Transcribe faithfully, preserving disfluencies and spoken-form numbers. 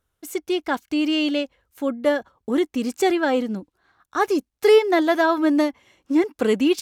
University കഫറ്റീരിയയിലെ food ഒരു തിരിച്ചറിവായിരുന്നു. അത് ഇത്രേം നല്ലതാവുമെന്ന് ഞാൻ പ്രതീക്ഷിച്ചില്ല.